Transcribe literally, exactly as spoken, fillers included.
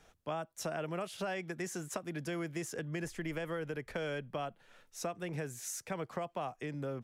But, uh, and we're not saying that this is something to do with this administrative error that occurred, but something has come a cropper in the